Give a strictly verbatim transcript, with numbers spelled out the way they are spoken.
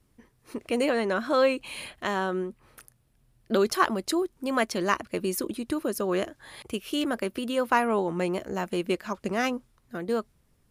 Cái điều này nó hơi à, đối chọi một chút, nhưng mà trở lại cái ví dụ YouTube vừa rồi á, thì khi mà cái video viral của mình á, là về việc học tiếng Anh, nó được